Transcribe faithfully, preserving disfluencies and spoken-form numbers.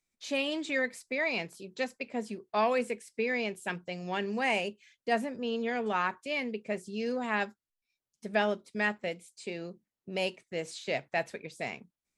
change your experience. You just because you always experience something one way doesn't mean you're locked in, because you have developed methods to make this shift. That's what you're saying.